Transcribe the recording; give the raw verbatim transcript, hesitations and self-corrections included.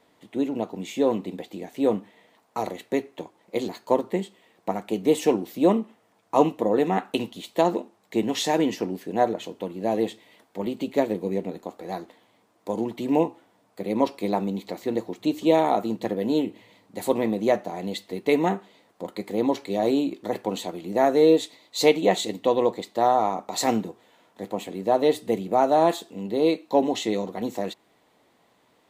constituir una comisión de investigación al respecto en las Cortes para que dé solución a un problema enquistado que no saben solucionar las autoridades políticas del gobierno de Cospedal. Por último, creemos que la Administración de Justicia ha de intervenir de forma inmediata en este tema, porque creemos que hay responsabilidades serias en todo lo que está pasando, responsabilidades derivadas de cómo se organiza el